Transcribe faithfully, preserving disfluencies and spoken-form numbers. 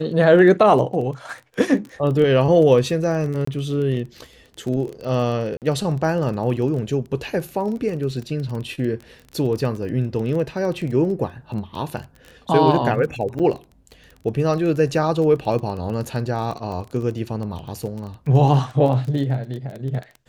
你你还是个大佬啊，对，然后我现在呢，就是除呃要上班了，然后游泳就不太方便，就是经常去做这样子的运动，因为他要去游泳馆很麻烦，所以我就改为哦，跑步了。我平常就是在家周围跑一跑，然后呢参加啊、呃各个地方的马拉松啊。哇哇，厉害厉害厉害！